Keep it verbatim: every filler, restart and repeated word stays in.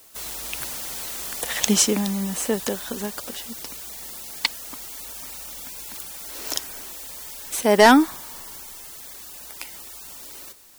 תחלישי ואני אנסה יותר חזק פשוט. בסדר?